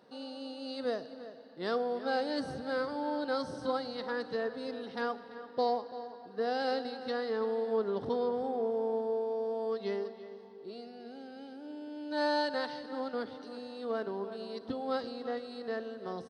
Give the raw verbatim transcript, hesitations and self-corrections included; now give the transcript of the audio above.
يوم يسمعون الصيحة بالحق ذلك يوم الخروج إنا نحن نحيي ونميت وإلينا المصير